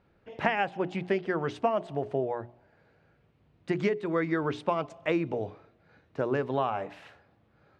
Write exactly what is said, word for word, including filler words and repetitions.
past what you think you're responsible for to get to where you're responsible to live life